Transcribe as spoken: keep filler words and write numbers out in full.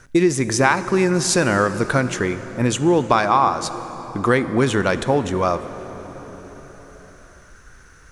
It is exactly in the center of the country and is ruled by Oz, the great wizard I told you of.